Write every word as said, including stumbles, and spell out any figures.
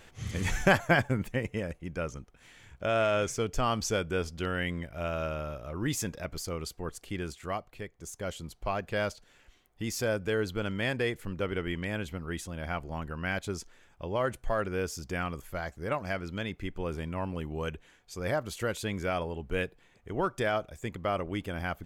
Yeah, he doesn't. Uh, so Tom said this during uh, a recent episode of Sportskeeda's Dropkick Discussions podcast. He said there has been a mandate from W W E management recently to have longer matches. A large part of this is down to the fact that they don't have as many people as they normally would, so they have to stretch things out a little bit. It worked out, I think, about a week and a half